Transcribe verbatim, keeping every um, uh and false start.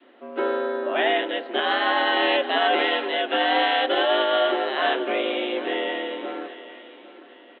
When it's night out in Nevada, I'm dreaming.